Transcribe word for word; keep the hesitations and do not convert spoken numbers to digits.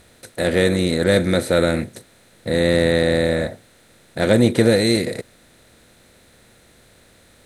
اغاني راب مثلا، آه، اغاني كده ايه.